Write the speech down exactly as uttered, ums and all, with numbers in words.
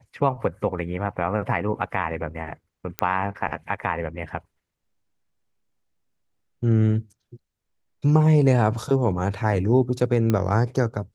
ช่วงฝนตกอะไรอย่างงี้ครับแบบว่าถ่ายรูปอากาศอะไรแบบเนี้ยบนฟ้าอากาศอะไรแบบเนี้ยครับอืมไม่เลยครับคือผมมาถ่ายรูปจะเป็นแบบว่าเกี่ยวกับ